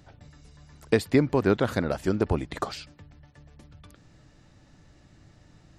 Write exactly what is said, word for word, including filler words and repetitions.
Es tiempo de otra generación de políticos.